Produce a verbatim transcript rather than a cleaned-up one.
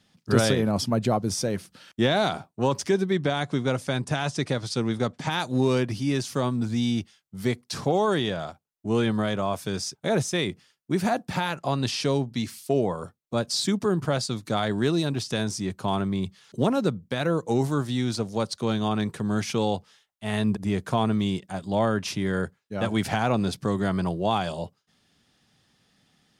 Just right. so you know, so my job is safe. Yeah. Well, it's good to be back. We've got a fantastic episode. We've got Pat Wood. He is from the Victoria William Wright office. I got to say, we've had Pat on the show before, but super impressive guy, really understands the economy. One of the better overviews of what's going on in commercial and the economy at large here yeah. that we've had on this program in a while.